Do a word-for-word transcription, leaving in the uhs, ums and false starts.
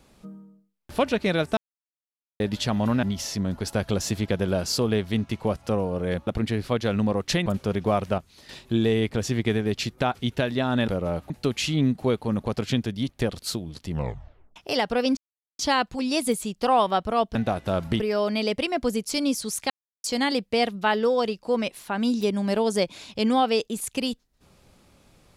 Foggia che in realtà diciamo non è benissimo in questa classifica del Sole ventiquattro Ore. La provincia di Foggia è al numero cento quanto riguarda le classifiche delle città italiane, per centocinque con quattrocentodieci, terzultimo. E la provincia pugliese si trova proprio nelle prime posizioni su scala nazionale per valori come famiglie numerose e nuove iscritte